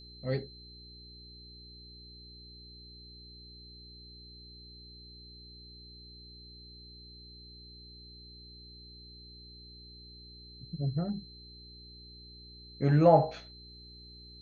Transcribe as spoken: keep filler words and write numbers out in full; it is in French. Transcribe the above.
Oui. Mhm. Une lampe.